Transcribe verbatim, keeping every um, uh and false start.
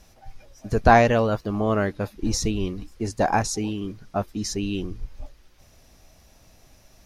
The title of the monarch of Iseyin is the Aseyin of Iseyin.